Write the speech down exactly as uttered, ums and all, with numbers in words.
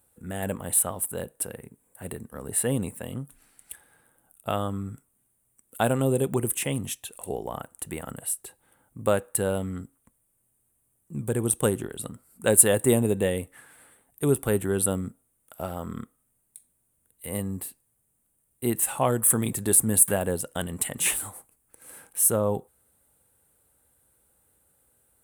mad at myself that I, I didn't really say anything. Um, I don't know that it would have changed a whole lot, to be honest. But um, but it was plagiarism. That's it. At the end of the day, it was plagiarism. Um, and it's hard for me to dismiss that as unintentional. So